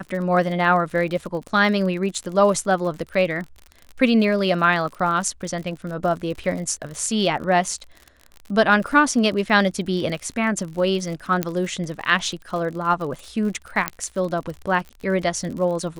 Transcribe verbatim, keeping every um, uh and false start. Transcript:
After more than an hour of very difficult climbing, we reached the lowest level of the crater, pretty nearly a mile across, presenting from above the appearance of a sea at rest. But on crossing it, we found it to be an expanse of waves and convolutions of ashy-colored lava with huge cracks filled up with black iridescent rolls of